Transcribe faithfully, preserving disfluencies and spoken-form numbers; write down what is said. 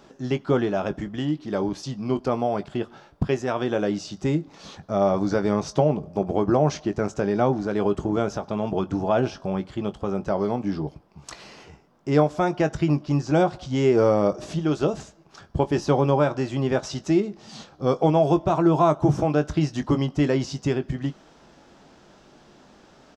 L'école et la République. Il a aussi notamment écrit « Préserver la laïcité ». Euh, vous avez un stand d'ombre blanche qui est installé là où vous allez retrouver un certain nombre d'ouvrages qu'ont écrit nos trois intervenants du jour. Et enfin, Catherine Kinzler, qui est euh, philosophe, professeure honoraire des universités. Euh, on en reparlera, cofondatrice du comité Laïcité République